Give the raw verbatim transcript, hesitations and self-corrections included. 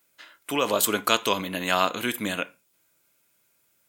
Tulevaisuuden katoaminen ja rytmien